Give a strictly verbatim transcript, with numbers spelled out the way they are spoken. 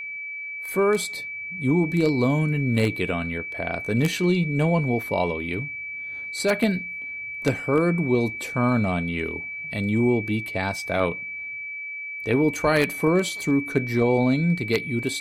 First, you will be alone and naked on your path. Initially, no one will follow you. Second, the herd will turn on you, and you will be cast out. They will try at first through cajoling to get you to